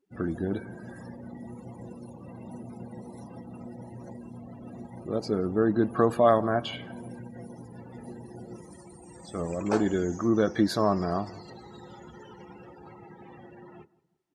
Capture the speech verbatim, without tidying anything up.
pretty good. That's a very good profile match. So I'm ready to glue that piece on now.